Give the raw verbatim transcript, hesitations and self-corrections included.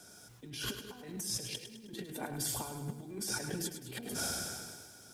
In Schritt eins erstellen Sie mit Hilfe eines Fragebogens ein Persönlichkeitstest.